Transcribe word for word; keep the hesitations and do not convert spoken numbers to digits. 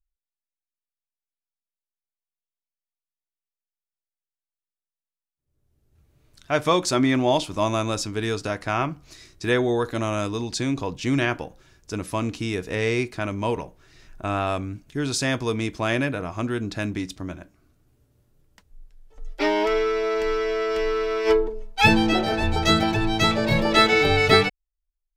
Hi folks, I'm Ian Walsh with online lesson videos dot com. Today we're working on a little tune called June Apple. It's in a fun key of A, kind of modal. Um, here's a sample of me playing it at one hundred ten beats per minute.